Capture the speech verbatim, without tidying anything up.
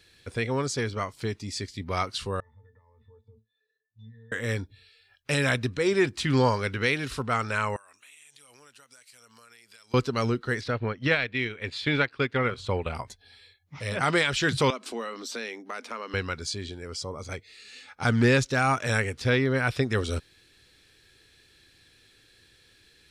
I think I want to say it was about fifty, sixty bucks for a hundred dollars worth of gear. And, and I debated too long. I debated for about an hour. Man, do I want to drop that kind of money? That looked at my Loot Crate stuff and went, yeah, I do. And as soon as I clicked on it, it was sold out. And I mean, I'm sure it sold out before. I'm saying by the time I made my decision, it was sold out. I was like, I missed out. And I can tell you, man, I think there was a